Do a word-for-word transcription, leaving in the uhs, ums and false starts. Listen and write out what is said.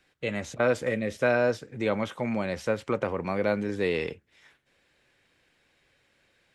En estas, en estas, digamos como en estas plataformas grandes de,